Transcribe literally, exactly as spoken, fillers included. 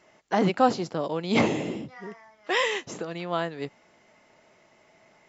as in cause she's the only she's the only one with